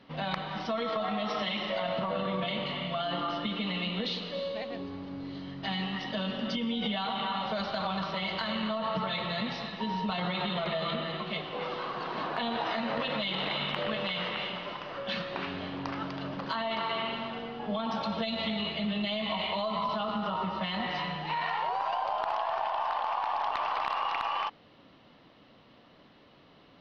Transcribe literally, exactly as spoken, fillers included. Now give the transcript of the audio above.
Uh, sorry for the mistake I probably make while speaking in English. And um, dear media, first I want to say I'm not pregnant. This is my regular belly. Okay. Um, and Whitney, Whitney, I wanted to thank you in the name of all the thousands of your fans.